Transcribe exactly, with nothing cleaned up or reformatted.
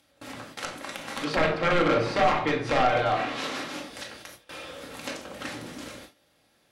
Just like turning a sock inside out.